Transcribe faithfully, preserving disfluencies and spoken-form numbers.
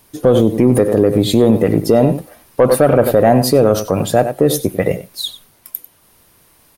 Un dispositiu de televisió intel·ligent pot fer referència a dos conceptes diferents.